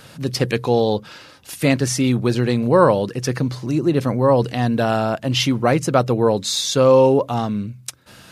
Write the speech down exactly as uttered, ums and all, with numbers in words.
the typical fantasy wizarding world. It's a completely different world, and uh, and she writes about the world so um,